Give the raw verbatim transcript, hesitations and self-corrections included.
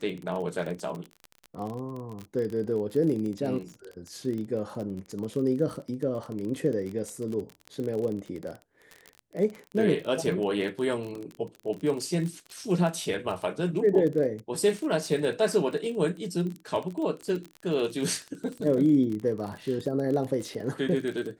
定，然后我再来找你。哦，对对对，我觉得你你这样子是一个很、嗯、怎么说呢，一个很一个很明确的一个思路是没有问题的。哎，那对，而且我也不用，我我不用先付他钱嘛，反正如果对对对，我先付他钱的，但是我的英文一直考不过，这个就是没有意义，对吧？就相当于浪费钱了。对对对对对，